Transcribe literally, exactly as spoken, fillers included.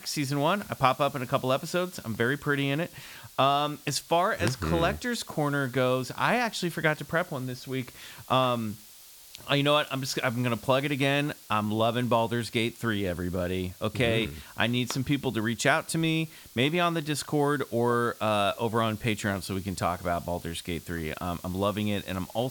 season one. I pop up in a couple episodes. I'm very pretty in it. Um, as far as mm-hmm. Collector's Corner goes, I actually forgot to prep one this week. Um, oh, you know what? I'm just I'm gonna plug it again. I'm loving Baldur's Gate three, everybody. Okay, mm. I need some people to reach out to me, maybe on the Discord or uh, over on Patreon, so we can talk about Baldur's Gate three. Um, I'm loving it, and I'm